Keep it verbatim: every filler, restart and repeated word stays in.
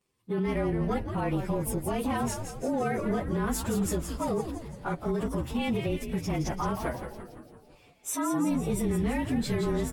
No matter what party holds the White House or what nostrums of hope our political candidates pretend to offer. Solomon is an American journalist